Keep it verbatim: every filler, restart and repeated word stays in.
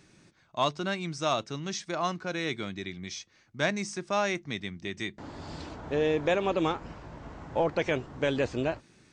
Altına imza atılmış ve Ankara'ya gönderilmiş. Ben istifa etmedim dedi. Ee, benim adıma Ortakent beldesinde